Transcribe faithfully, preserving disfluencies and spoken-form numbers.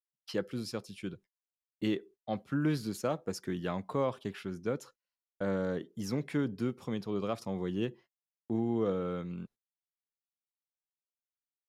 qui a plus de certitude. Et en plus de ça, parce qu'il y a encore quelque chose d'autre, euh, ils ont que deux premiers tours de draft à envoyer où, euh,